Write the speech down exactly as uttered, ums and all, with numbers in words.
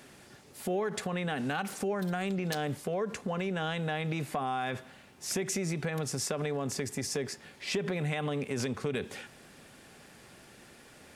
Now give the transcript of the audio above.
four twenty-nine, not four ninety-nine, four twenty-nine ninety-five. Six easy payments of seventy-one sixty-six. Shipping and handling is included.